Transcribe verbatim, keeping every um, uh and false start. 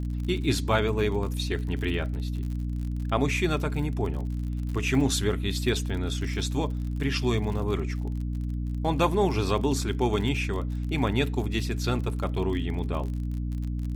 и избавила его от всех неприятностей. А мужчина так и не понял, почему сверхъестественное существо пришло ему на выручку. Он давно уже забыл слепого нищего и монетку в десять центов, которую ему дал.